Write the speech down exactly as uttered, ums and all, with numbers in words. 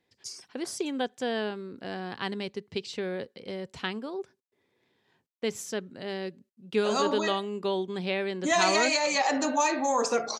Have you seen that um, uh, animated picture uh, Tangled? This uh, uh, girl oh, with the long golden hair in the yeah, tower. Yeah, yeah, yeah, and the white horse. That...